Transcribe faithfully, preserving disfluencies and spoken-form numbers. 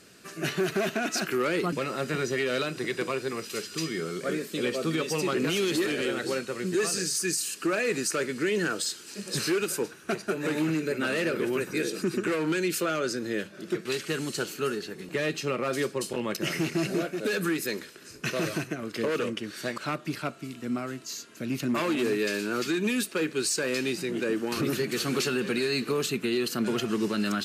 It's great. Bueno, antes de seguir adelante, ¿qué te parece nuestro estudio? El, el, el estudio Paul McCartney en la cuarenta principales. This is it's great. It's like a greenhouse. It's beautiful. Es como un invernadero, que es precioso. You grow many flowers in here. Y que puedes tener muchas flores aquí. ¿Qué ha hecho la radio por Paul McCartney? Everything. Okay, Oro. Thank you. Thank happy, happy, the marriage. Feliz el matrimonio. Oh yeah, yeah. No, the newspapers say anything they want. Dice que son cosas de periódicos y que ellos tampoco se preocupan de más.